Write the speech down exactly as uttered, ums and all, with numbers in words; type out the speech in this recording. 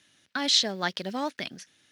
I shall like it of all things.